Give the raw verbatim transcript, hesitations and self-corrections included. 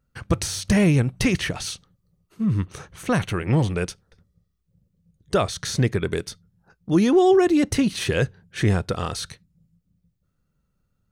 but stay and teach us. Hmm, flattering, wasn't it? Dusk snickered a bit. Were you already a teacher? She had to ask.